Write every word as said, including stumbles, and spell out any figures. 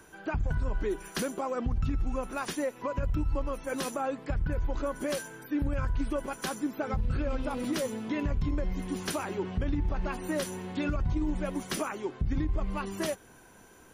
t'as faut camper. Même pas un monde qui pour remplacer. Pendant tout moment, fait nos barricades, faut camper. Si moi, qui sont pas ta dîme, ça va créer un tapier. Y'en a qui mettent tout faillot, mais il pas tassé. Y'en a qui ouvert bouche paillot, il pas passé.